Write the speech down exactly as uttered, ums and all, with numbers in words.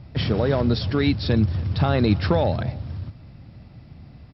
Especially on the streets in tiny Troy.